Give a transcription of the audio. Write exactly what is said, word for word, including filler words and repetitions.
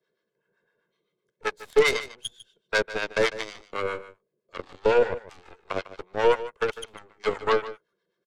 It seems that there may be uh, a law, like the more personal your work,